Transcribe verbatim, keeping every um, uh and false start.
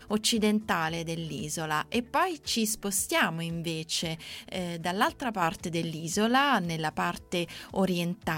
occidentale dell'isola, e poi ci spostiamo invece eh, dall'altra parte dell'isola, nella parte orientale,